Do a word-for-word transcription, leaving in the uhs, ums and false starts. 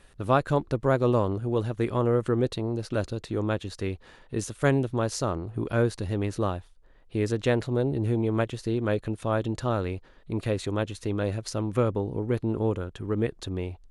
The Vicomte de Bragelonne, who will have the honor of remitting this letter to your majesty, is the friend of my son, who owes to him his life. He is a gentleman in whom your majesty may confide entirely, in case your majesty may have some verbal or written order to remit to me.